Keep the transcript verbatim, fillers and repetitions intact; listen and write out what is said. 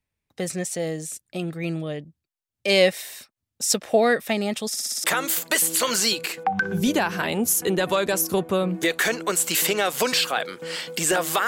businesses in Greenwood if support financial... Kampf bis zum Sieg. Wieder Heinz in der Wolgast-Gruppe. Wir können uns die Finger wund schreiben. Dieser